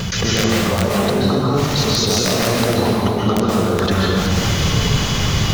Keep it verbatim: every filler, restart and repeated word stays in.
Verwaltung, Sozialverwaltung,